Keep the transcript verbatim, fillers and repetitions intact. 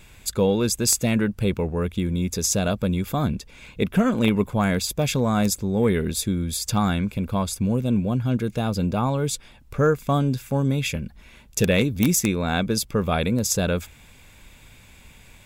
S C O L is the standard paperwork you need to set up a new fund. It currently requires specialized lawyers whose time can cost more than one hundred thousand dollars per fund formation. Today, V C Lab is providing a set of